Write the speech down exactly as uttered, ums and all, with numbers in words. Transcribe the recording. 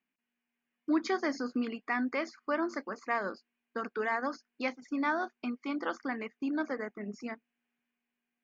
Muchos de sus militantes fueron secuestrados, torturados y asesinados en centros clandestinos de detención.